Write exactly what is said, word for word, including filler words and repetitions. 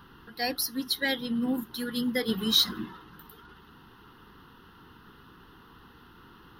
Prototypes which were removed during the revision.